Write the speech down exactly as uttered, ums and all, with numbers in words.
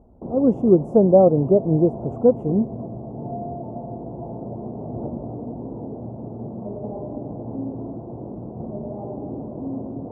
I wish you would send out and get me this prescription.